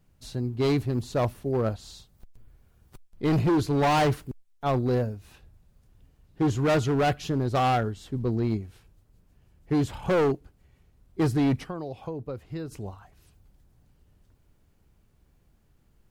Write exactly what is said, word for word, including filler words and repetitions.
and gave himself for us, in whose life we now live, whose resurrection is ours who believe, whose hope is the eternal hope of his life.